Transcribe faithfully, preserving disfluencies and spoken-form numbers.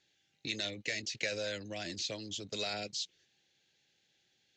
you know, getting together and writing songs with the lads.